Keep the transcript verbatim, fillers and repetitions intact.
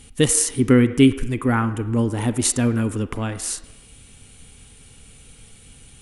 This he buried deep in the ground and rolled a heavy stone over the place.